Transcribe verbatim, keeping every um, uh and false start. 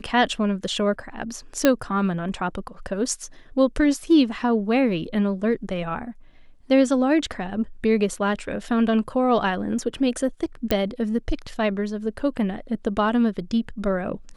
catch one of the shore crabs, so common on tropical coasts, will perceive how wary and alert they are. There is a large crab, Birgus latro, found on coral islands, which makes a thick bed of the picked fibers of the coconut at the bottom of a deep burrow,